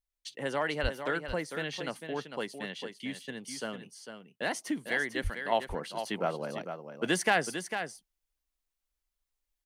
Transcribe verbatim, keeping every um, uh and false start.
has already had a third place finish and a fourth place finish at Houston and Sony. And that's two very different golf courses too, by the way. Like, but this guy's, but this guy's